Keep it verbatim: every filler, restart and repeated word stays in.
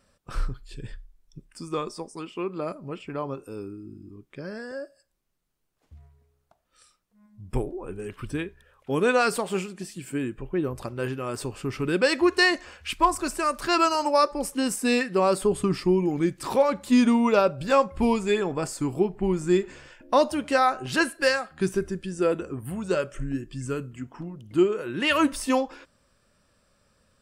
Ok. Tous dans la source chaude là. Moi je suis là en mode. Euh. Ok. Bon, eh ben écoutez. On est dans la source chaude, qu'est-ce qu'il fait? Pourquoi il est en train de nager dans la source chaude? Eh ben écoutez, je pense que c'est un très bon endroit pour se laisser dans la source chaude. On est tranquillou là, bien posé, on va se reposer. En tout cas, j'espère que cet épisode vous a plu, épisode du coup de l'éruption.